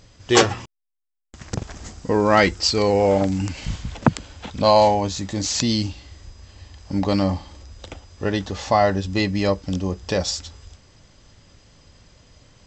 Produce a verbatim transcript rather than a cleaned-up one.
there. Alright, so um, now as you can see, I'm gonna ready to fire this baby up and do a test.